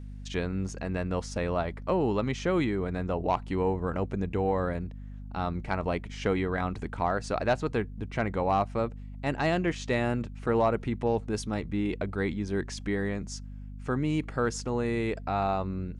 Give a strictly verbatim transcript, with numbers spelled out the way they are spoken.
questions, and then they'll say like, oh, let me show you, and then they'll walk you over and open the door and um, kind of like show you around the car. So that's what they're, they're trying to go off of. And I understand for a lot of people this might be a great user experience. For me personally, um,